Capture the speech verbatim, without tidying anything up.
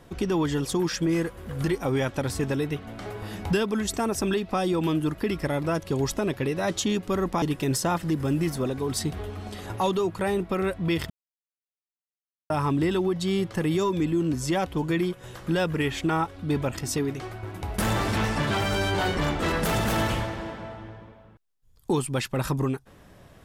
کې د وژل شوو شمیر درې اویا ته رسېدلی دی. د بلوچستان اسمبلی په یو منظور کړي قرارداد کې غوښتنه کړې ده چې پر تحریک انصاف د بندیز ولګول سي او د اوکراین پر بیخ حملې له وجې تر یو میلیون زیات وګړي له برېښنا بې برخې شوي دي. اوس بشپړ خبرونه.